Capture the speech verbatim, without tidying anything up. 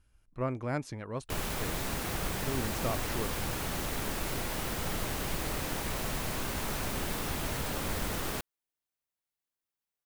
but on glancing at Rostov's face, Lillian stopped short.